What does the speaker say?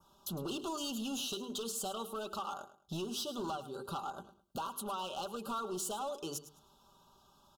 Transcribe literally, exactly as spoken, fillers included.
We believe you shouldn't just settle for a car. You should love your car. That's why every car we sell is